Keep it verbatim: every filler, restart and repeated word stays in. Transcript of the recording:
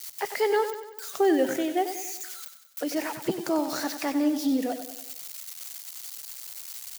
Ac yno, chwiliwch chi ddysg, oedd y robin goch ar gangen hir o...